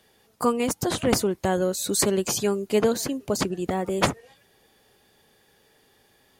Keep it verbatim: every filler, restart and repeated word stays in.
Con estos resultados su selección quedó sin posibilidades.